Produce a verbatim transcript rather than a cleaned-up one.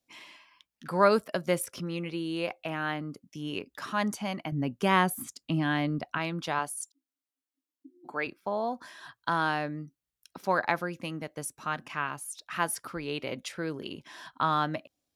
growth of this community and the content and the guest. And I'm just grateful um, for everything that this podcast has created, truly. Um,